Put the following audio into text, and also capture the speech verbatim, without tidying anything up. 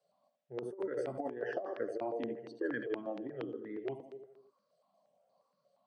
Высокая соболья шапка с золотыми кистями была надвинута на его